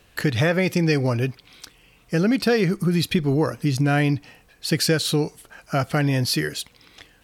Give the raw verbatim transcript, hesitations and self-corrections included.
could have anything they wanted. And let me tell you who, who these people were, these nine successful uh, financiers.